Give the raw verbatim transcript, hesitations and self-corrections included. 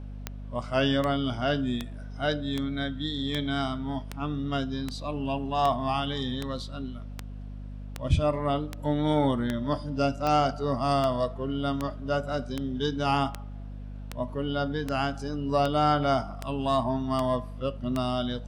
وخير الهدي هدي نبينا محمد صلى الله عليه وسلم، وشر الأمور محدثاتها، وكل محدثة بدعة، وكل بدعة ضلالة. اللهم وفقنا